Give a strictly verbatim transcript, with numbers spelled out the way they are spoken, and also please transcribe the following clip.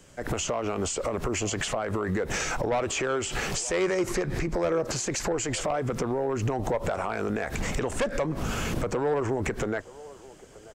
Back massage on a, on a person six five, very good. A lot of chairs say they fit people that are up to six four, six five, but the rollers don't go up that high on the neck. It'll fit them, but the rollers won't get the neck.